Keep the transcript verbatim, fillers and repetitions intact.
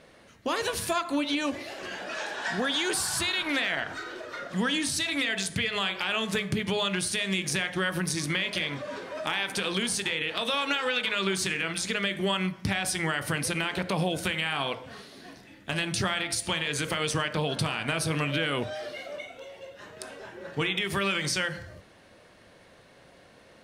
Why the fuck would you... Were you sitting there? Were you sitting there just being like, I don't think people understand the exact reference he's making. I have to elucidate it. Although I'm not really going to elucidate it. I'm just going to make one passing reference and not get the whole thing out. And then try to explain it as if I was right the whole time. That's what I'm going to do. What do you do for a living, sir?